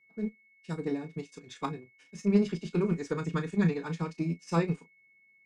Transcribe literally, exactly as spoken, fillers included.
Ich habe gelernt, mich zu entspannen. Was mir nicht richtig gelungen ist, wenn man sich meine Fingernägel anschaut, die zeigen